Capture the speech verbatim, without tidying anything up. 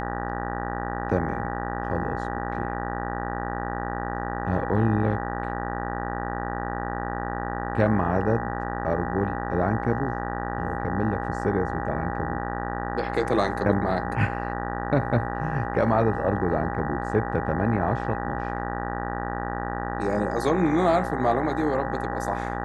تمام، خلاص اوكي. هقول لك كم عدد ارجل العنكبوت. انا بكمل لك في السيريس بتاع العنكبوت. ايه حكاية العنكبوت كم معاك؟ كم عدد ارجل العنكبوت؟ ستة، تمانية، عشرة، اتناشر. يعني اظن ان انا عارف المعلومة دي، ويا رب تبقى صح.